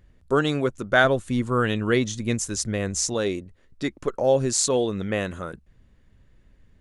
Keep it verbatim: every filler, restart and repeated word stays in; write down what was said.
Burning with the battle fever and enraged against this man Slade, Dick put all his soul in the manhunt.